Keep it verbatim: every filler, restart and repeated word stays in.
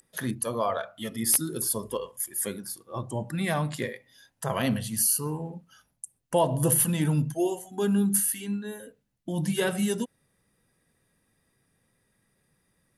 escrito. Agora, eu disse, eu sou, foi a tua opinião, que é, está bem, mas isso pode definir um povo, mas não define o dia a dia do.